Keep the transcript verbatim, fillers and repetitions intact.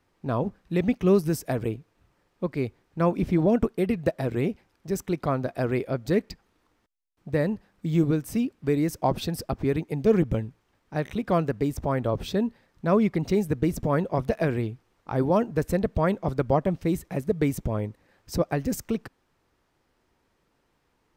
Now let me close this array. Okay, now if you want to edit the array, just click on the array object. Then you will see various options appearing in the ribbon. I'll click on the base point option. Now you can change the base point of the array. I want the center point of the bottom face as the base point. So I'll just click.